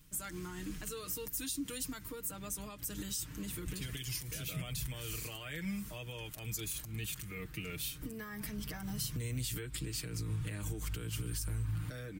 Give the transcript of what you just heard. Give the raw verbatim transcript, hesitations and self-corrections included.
sagen nein. Also so zwischendurch mal kurz, aber so hauptsächlich nicht wirklich. Theoretisch rutsche ich manchmal rein, aber an sich nicht wirklich. Nein, kann ich gar nicht. Nee, nicht wirklich. Also eher Hochdeutsch, würde ich sagen. Äh,